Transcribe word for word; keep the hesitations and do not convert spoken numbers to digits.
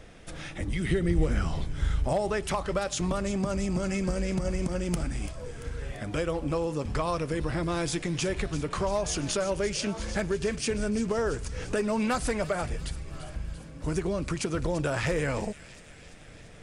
And you hear me well. All they talk about's money, money, money, money, money, money, money. And they don't know the God of Abraham, Isaac, and Jacob, and the cross, and salvation, and redemption, and the new birth. They know nothing about it. Where are they going, preacher? They're going to hell.